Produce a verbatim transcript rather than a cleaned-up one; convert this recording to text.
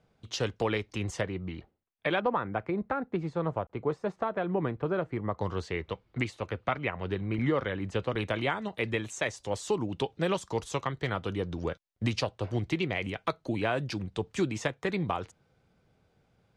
C'è il Poletti in Serie B? È la domanda che in tanti si sono fatti quest'estate al momento della firma con Roseto, visto che parliamo del miglior realizzatore italiano e del sesto assoluto nello scorso campionato di A due. diciotto punti di media, a cui ha aggiunto più di sette rimbalzi